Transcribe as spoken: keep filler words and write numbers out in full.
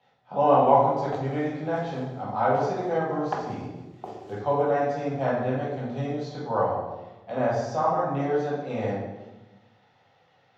Hello and welcome to Community Connection. I'm Iowa City Mayor Bruce Teague. The COVID nineteen pandemic continues to grow, and as summer nears an end,